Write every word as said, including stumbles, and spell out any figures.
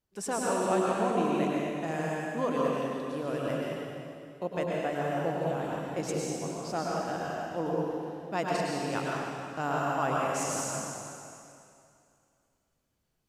Mutta sä oot ollut aika monille ää, nuorille tutkijoille opettaja, ohjaaja, esikuva. Sä oot ää, ollut väitöskirja-aiheessa.